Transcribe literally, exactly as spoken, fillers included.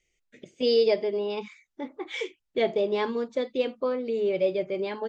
Sí, yo tenía, yo tenía mucho tiempo libre, yo tenía